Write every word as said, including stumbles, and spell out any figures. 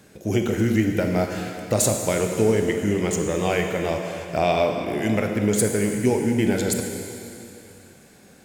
Kuinka hyvin tämä tasapaino toimi kylmän sodan aikana. Ja ymmärrettiin myös se, että jo ydinaseesta